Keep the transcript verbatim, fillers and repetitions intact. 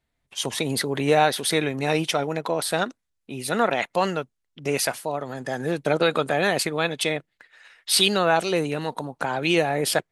sus inseguridades, su cielo, y me ha dicho alguna cosa, y yo no respondo de esa forma, ¿entendés? Yo trato de contener y decir, bueno, che, sin no darle, digamos, como cabida a esas